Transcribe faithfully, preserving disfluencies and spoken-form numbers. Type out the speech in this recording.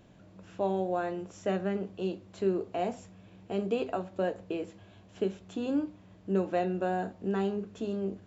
four one seven eight two S and date of birth is fifteen November nineteen